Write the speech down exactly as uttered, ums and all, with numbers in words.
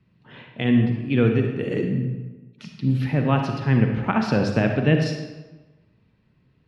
And, you know, the, the, we've had lots of time to process that, but that's